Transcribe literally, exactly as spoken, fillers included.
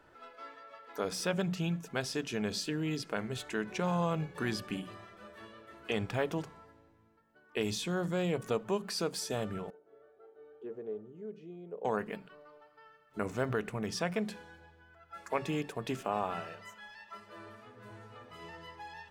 The seventeenth message in a series by Mister John Grisby, entitled A Survey of the Books of Samuel, given in Eugene, Oregon, November twenty-second, twenty twenty-five.